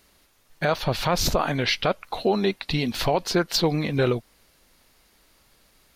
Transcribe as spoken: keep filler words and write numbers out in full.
Er verfasste eine Stadtchronik, die in Fortsetzungen in der